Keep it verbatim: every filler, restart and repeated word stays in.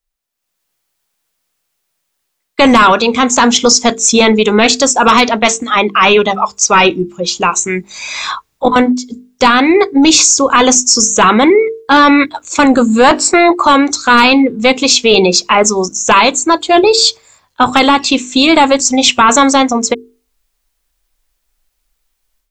Genau, den kannst du am Schluss verzieren, wie du möchtest, aber halt am besten ein Ei oder auch zwei übrig lassen. Und dann mischst du alles zusammen. Ähm, von Gewürzen kommt rein wirklich wenig. Also Salz natürlich, auch relativ viel. Da willst du nicht sparsam sein, sonst wird